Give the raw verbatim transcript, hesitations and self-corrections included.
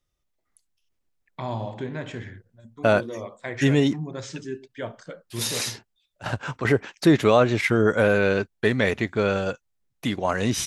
哦，对，那确实，那中呃，国的开车，因为中国的司机比较特独特。不是最主要就是呃，北美这个地广人稀。